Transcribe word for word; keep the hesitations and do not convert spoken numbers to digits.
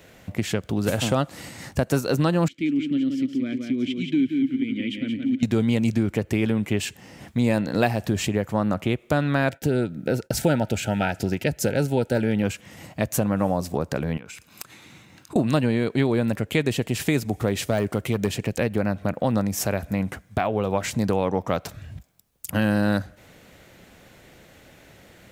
kisebb túlzással. Tehát ez, ez nagyon stílus, nagyon szituáció, és időfüggvénye is, mert úgy idő, milyen időket élünk, és milyen lehetőségek vannak éppen, mert ez, ez folyamatosan változik. Egyszer ez volt előnyös, egyszer meg az volt előnyös. Hú, nagyon jó, jó jönnek a kérdések, és Facebookra is várjuk a kérdéseket egyaránt, mert onnan is szeretnénk beolvasni dolgokat.